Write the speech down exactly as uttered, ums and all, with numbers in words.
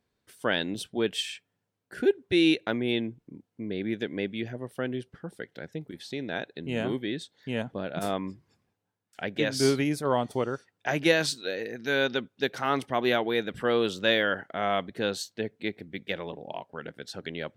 friends, which could be, I mean, maybe that maybe you have a friend who's perfect. I think we've seen that in yeah. movies. Yeah. But um, I guess in movies or on Twitter. I guess the the the cons probably outweigh the pros there uh, because it could be, get a little awkward if it's hooking you up